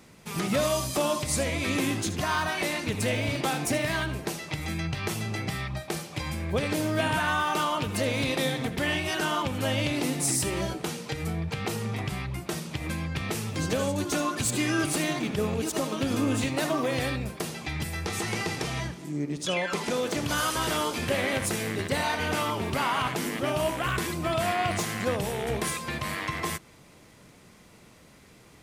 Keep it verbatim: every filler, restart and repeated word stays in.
The old folks say you gotta end your day by ten. When you're out on a date and you're bringing on late, it's sin. There's no excuse and you know it's gonna lose, you never win. And it's all because your mama don't dance and your daddy don't rock and roll, rock and roll, she goes.